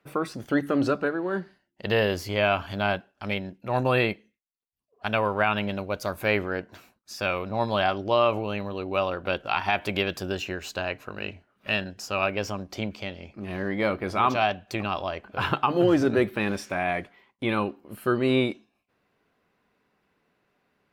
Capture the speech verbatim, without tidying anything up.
First of the three thumbs up everywhere? It is, yeah. And I, I mean, normally, I know we're rounding into what's our favorite. So normally I love William Ridley Weller, but I have to give it to this year's stag for me. And so I guess I'm Team Kenny. There we go. Which I'm, I do not like. But. I'm always a big fan of stag. You know, for me,